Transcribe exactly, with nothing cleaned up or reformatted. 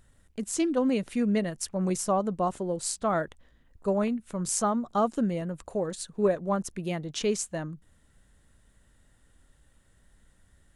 It seemed only a few minutes when we saw the buffalo start, going from some of the men, of course, who at once began to chase them.